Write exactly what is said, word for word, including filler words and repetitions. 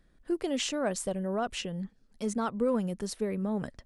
Who can assure us that an eruption is not brewing at this very moment?